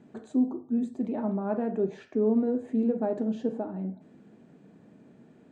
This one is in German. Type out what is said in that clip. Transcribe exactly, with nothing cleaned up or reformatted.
Rückzug büßte die Armada durch Stürme viele weitere Schiffe ein.